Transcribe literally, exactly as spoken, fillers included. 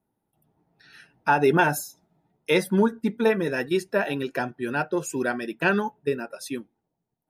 Además, es múltiple medallista en el Campeonato Suramericano de Natación.